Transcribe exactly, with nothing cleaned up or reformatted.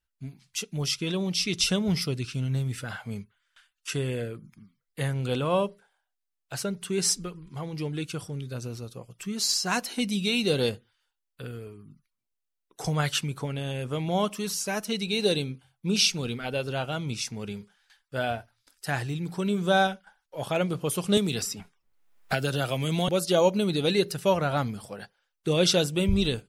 مشکلمون چیه؟ چمون شده که اینو نمیفهمیم که انقلاب اصلا توی س... همون جمله که خوندید از حضرت آقا توی سطح دیگه ای داره کمک میکنه و ما توی سطح دیگه ای داریم میشمریم، عدد رقم میشمریم و تحلیل میکنیم و آخرام به پاسخ نمیرسیم. عدد رقمای ما باز جواب نمیده ولی اتفاق رقم میخوره. داعش از بین میره،